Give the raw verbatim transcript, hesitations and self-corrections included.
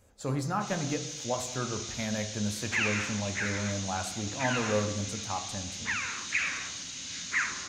So he's not going to get flustered or panicked in a situation like they were in last week on the road against a top ten team.